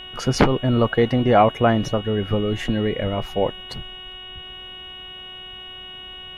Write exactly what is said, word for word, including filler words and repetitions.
Successful in locating the outlines of the Revolutionary era fort.